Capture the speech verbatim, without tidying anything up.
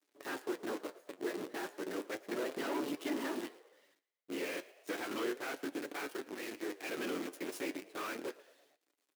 password, no book. Like, where's your password, no book? And they're like, no, you can't have it. Yeah, so having all your passwords in a password manager, at a minimum, it's going to save you time, but